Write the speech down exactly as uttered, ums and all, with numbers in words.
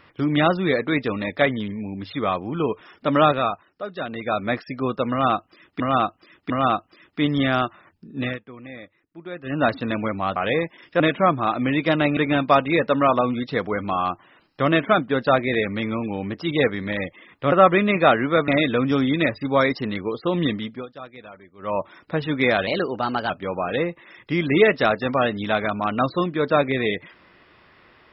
လူများစုရဲ့အတွေ့အကြုံနဲ့ကိုက်ညီမှုမရှိပါဘူးလို့သမ္မတကတောက်ကြနေကမက္ကဆီကိုသမ္မတသမ္မတသမ္မတပညာနယ်တိုနဲ့ပူးတွဲသတင်းစာရှင်းလင်းပွဲမှာပါတယ်။ဒေါ်နယ်ထရမ့်ဟာအမေရိကန်နိုင်ငံပါတီရဲ့သမ္မတလောင်းရွေးချယ်ပွဲမှာဒေါ်နယ်ထရမ့်ပြောကြားခဲ့တဲ့မိန့်ခွန်းကိုမကြည့်ခဲ့ပေမဲ့ဒေါ်လာဘရင်းကရီပတ်ဘလစ်ကန်ရဲ့လုံခြုံရေးနဲ့စီးပွားရေးအခြေအနေကိုအဆုံးမြင်ပြီးပြောကြားခဲ့တာတွေကိုတော့ဖတ်ရှုခဲ့ရတယ်လို့အိုဘားမားကပြောပါတယ်။ဒီလေးရက်ကြာကျင်းပတဲ့ညီလာခံမှာနောက်ဆုံးပြောကြားခဲ့တဲ့